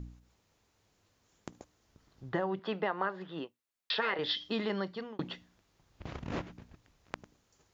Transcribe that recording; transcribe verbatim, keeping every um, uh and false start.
Да у тебя мозги шаришь или натянуть?